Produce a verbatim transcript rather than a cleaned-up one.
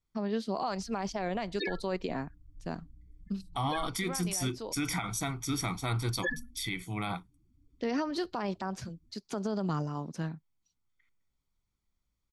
他们就说哦，你是马来西亚人，那你就多做一点啊，这样。哦，就是职职场上职场上这种欺负啦。对，他们就把你当成就真正的马劳这样。